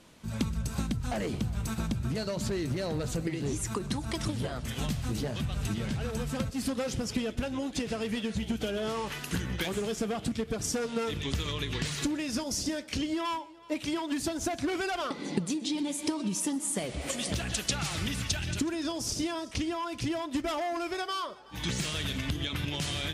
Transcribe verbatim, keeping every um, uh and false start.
Allez, viens danser, viens, on va s'amuser. Le Disco Tour quatre-vingts. Viens, viens. Allez, on va faire un petit sondage parce qu'il y a plein de monde qui est arrivé depuis tout à l'heure. On devrait savoir toutes les personnes, tous les anciens clients et clients du Sunset, levez la main. D J Nestor du Sunset. Tous les anciens clients et clientes du Baron, levez la main.